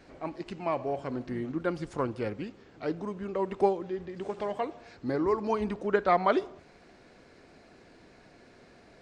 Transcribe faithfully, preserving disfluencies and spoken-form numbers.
am équipement boo xamante ni du dem ci frontière bi ay groupe yu ndaw di ko di di ko toroxal mais loolu moo indi coup d'état Mali